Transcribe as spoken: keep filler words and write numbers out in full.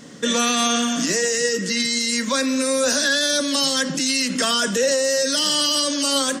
ये जीवन है माटी का ढेला।